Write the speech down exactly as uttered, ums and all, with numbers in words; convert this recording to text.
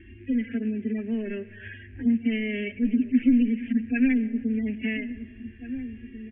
Bisogna fare molto lavoro, anche è difficile di sfruttamento, quindi anche